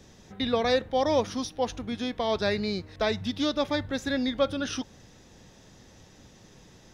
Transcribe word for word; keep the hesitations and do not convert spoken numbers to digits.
এই লড়াইয়ের পরও সুস্পষ্ট বিজয়ী পাওয়া যায়নি। তাই দ্বিতীয় দফায় প্রেসিডেন্ট নির্বাচনের